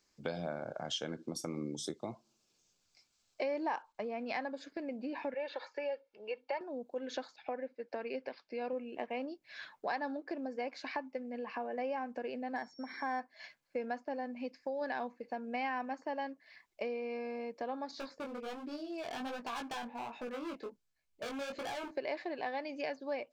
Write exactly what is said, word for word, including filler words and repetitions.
بها عشانك مثلا الموسيقى؟ إيه لا، يعني انا بشوف ان دي حرية شخصية جدا، وكل شخص حر في طريقة اختياره للاغاني. وانا ممكن ما ازعجش حد من اللي حواليا عن طريق ان انا اسمعها في مثلا هيدفون او في سماعة مثلا. إيه طالما الشخص اللي جنبي انا بتعدى عن حريته، لان في الاول وفي الاخر الاغاني دي اذواق.